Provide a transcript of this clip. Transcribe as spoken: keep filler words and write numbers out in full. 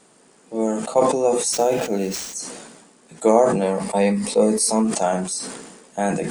We're a couple of cyclists, a gardener I employed sometimes, and a